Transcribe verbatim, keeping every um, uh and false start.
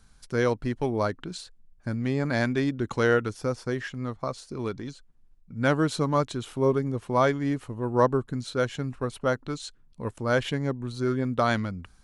Salespeople liked us, and me and Andy declared a cessation of hostilities, never so much as floating the flyleaf of a rubber concession prospectus or flashing a Brazilian diamond